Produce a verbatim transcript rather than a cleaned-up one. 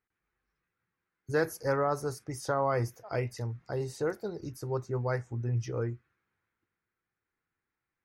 That's a rather specialized item. Are you certain it's what your wife would enjoy?